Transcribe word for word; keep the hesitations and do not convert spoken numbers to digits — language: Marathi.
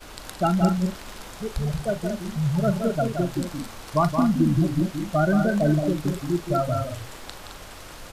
भारताच्या महाराष्ट्र राज्यातील वाशिम जिल्ह्यातील कारंजा तालुक्यातील गाव आहे.